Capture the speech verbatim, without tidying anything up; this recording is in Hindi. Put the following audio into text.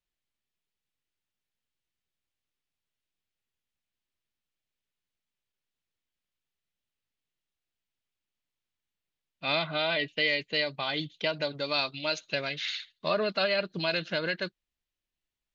हाँ हाँ, ऐसे ही ऐसे ही भाई, क्या दबदबा, मस्त है भाई। और बताओ यार, तुम्हारे फेवरेट